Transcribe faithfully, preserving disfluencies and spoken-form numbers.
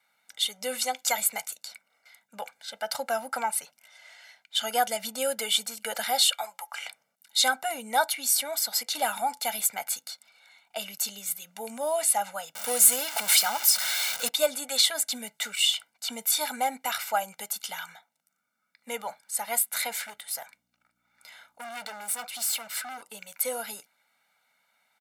Je deviens charismatique. Bon, je sais pas trop par où commencer. Je regarde la vidéo de Judith Godrèche en boucle. J'ai un peu une intuition sur ce qui la rend charismatique. Elle utilise des beaux mots, sa voix est posée, confiante, et puis elle dit des choses qui me touchent, qui me tirent même parfois une petite larme. Mais bon, ça reste très flou tout ça. Au lieu de mes intuitions floues et mes théories